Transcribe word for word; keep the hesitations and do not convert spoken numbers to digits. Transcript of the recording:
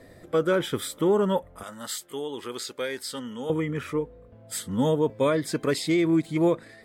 подальше в сторону, а на стол уже высыпается новый мешок. Снова пальцы просеивают его,